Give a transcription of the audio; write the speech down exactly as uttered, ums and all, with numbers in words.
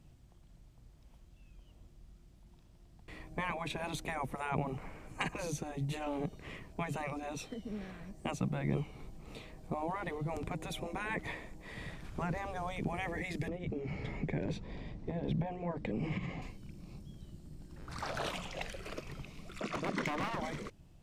Man, I wish I had a scale for that one. That is a giant. What do you think, Liz? Nice. That's a big one. Alrighty, we're gonna put this one back. Let him go eat whatever he's been eating, because it has been working. Come on, way.